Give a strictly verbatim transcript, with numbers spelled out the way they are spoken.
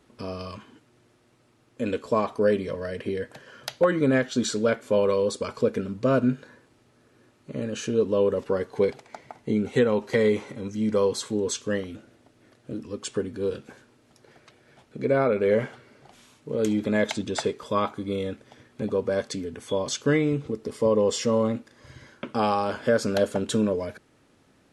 uh, in the clock radio right here. Or you can actually select photos by clicking the button, and it should load up right quick. And you can hit OK and view those full screen. It looks pretty good. To get out of there, well, you can actually just hit clock again and go back to your default screen with the photos showing. Uh, has an F M tuner like